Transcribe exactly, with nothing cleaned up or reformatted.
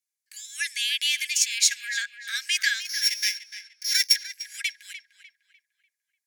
Goal നേടിയതിനു ശേഷമുള്ള അമിത ആഘോഷങ്ങൾ കുറച്ച് കൂടിപ്പോയി.